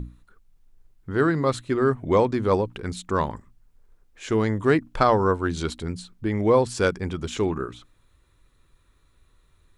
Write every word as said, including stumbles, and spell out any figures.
Very muscular, well-developed, and strong, showing great power of resistance, being well set into the shoulders.